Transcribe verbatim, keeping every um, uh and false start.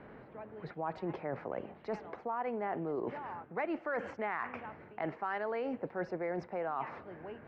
was watching carefully, just plotting that move, ready for a snack. And finally, the perseverance paid off.